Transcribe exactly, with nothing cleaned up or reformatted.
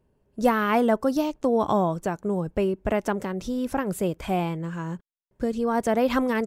ย้ายแล้วก็แยกตัวออกจากหน่วยไปประจำการที่ฝรั่งเศสแทนนะคะเพื่อที่ว่าจะได้ทำงาน